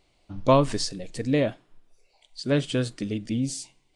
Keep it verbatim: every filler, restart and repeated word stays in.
above the selected layer. So let's just delete these